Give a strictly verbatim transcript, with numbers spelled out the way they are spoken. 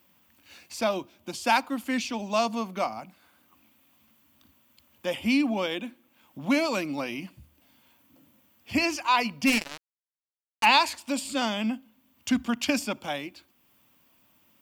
So the sacrificial love of God, that he would willingly, his idea, ask the Son to participate